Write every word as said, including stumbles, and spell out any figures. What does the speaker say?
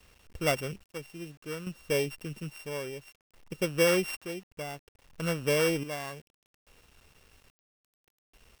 pleasant, for she was grim-faced and censorious, with a very straight back and a very long